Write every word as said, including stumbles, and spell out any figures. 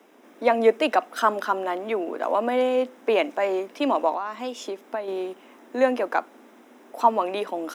ยังยึดติดกับคำคำนั้นอยู่แต่ว่าไม่ได้เปลี่ยนไปที่หมอบอกว่าให้ชิฟต์ไปเรื่องเกี่ยวกับความหวังดีของ